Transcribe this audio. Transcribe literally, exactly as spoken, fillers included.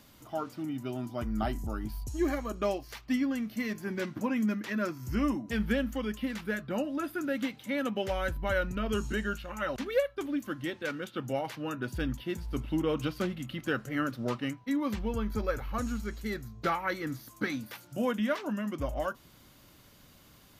cartoony villains like Nightbrace. You have adults stealing kids and then putting them in a zoo. And then for the kids that don't listen, they get cannibalized by another bigger child. Do we actively forget that Mister Boss wanted to send kids to Pluto just so he could keep their parents working? He was willing to let hundreds of kids die in space. Boy, do y'all remember the arc?